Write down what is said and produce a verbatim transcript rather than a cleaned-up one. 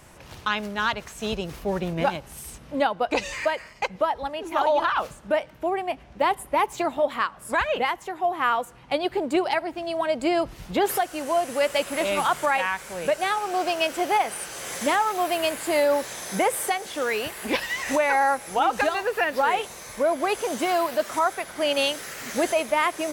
I'm not exceeding forty minutes. No, but but but let me tell you, the whole you, house. But forty minutes. That's that's your whole house. Right. That's your whole house, and you can do everything you want to do just like you would with a traditional exactly. upright. Exactly. But now we're moving into this. Now we're moving into this century where welcome to the century, right? Where we can do the carpet cleaning with a vacuum.